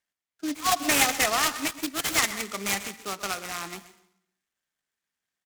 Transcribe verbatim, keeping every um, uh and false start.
คือชอบแมว แต่ว่าไม่คิดว่าอยากอยู่กับแมวติดตัวตลอดเวลาไหม?